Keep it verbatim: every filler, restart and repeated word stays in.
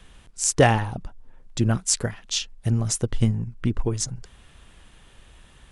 Stab. Do not scratch, unless the pin be poisoned.